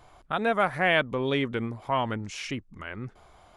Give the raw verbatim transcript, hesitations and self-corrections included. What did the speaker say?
I never had believed in harming sheepmen.